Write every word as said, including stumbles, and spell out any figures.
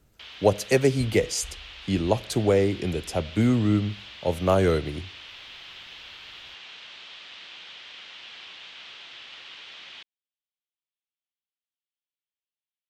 Whatever he guessed, he locked away in the taboo room of Naomi.